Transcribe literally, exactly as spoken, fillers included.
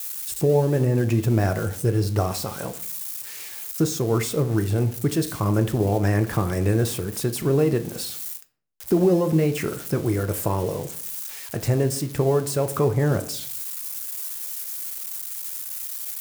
form and energy to matter that is docile, the source of reason which is common to all mankind and asserts its relatedness, the will of nature that we are to follow, a tendency toward self-coherence,